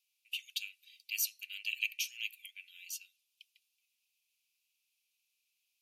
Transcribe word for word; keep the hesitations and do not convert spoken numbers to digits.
Computer, der sogenannte Electronic Organizer.